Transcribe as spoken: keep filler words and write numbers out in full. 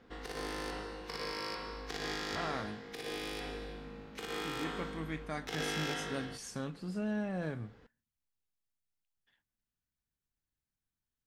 Ah, que dê pra aproveitar aqui assim da cidade de Santos é.